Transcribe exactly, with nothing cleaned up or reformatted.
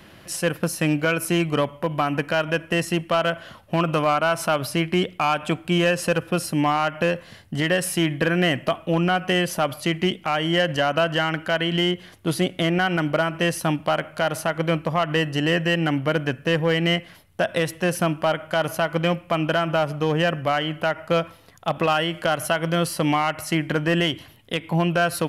सिर्फ single C, group बंद कर दिते सी, पर हुण दोबारा सबसिडी आ चुकी है। सिर्फ स्मार्ट जिहड़े सीडर ने तो उन्हां ते सबसिडी आई है। ज़्यादा जानकारी लई तुसीं इन्हां नंबरां ते संपर्क कर सकदे हो। तुहाडे जिले दे नंबर दिते हुए ने तो इस ते संपर्क कर सकदे हो। पंद्रह दस दो हज़ार बाई तक अपलाई कर सकदे हो स्मार्ट सीडर दे लई। एक हुंदा